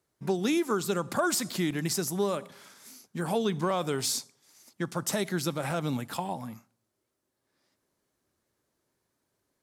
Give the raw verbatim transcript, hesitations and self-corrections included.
believers that are persecuted. And he says, look, you're holy brothers, you're partakers of a heavenly calling.